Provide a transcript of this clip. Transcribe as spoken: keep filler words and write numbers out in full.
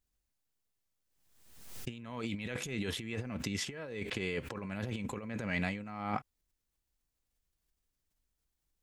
Sí, no, y mira que yo sí vi esa noticia de que por lo menos aquí en Colombia también hay una